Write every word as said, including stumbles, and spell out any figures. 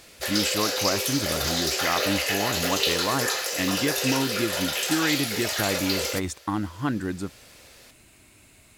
Few short questions about who you're shopping for and what they like, and Gift Mode gives you curated gift ideas based on hundreds of